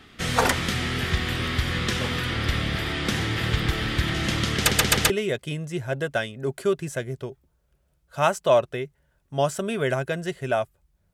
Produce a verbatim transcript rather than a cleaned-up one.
यक़ीन जी हद ताईं ॾुखियो थी सघे थो, ख़ासि तौर ते मौसमी वेढ़ाकनि जे ख़िलाफ़।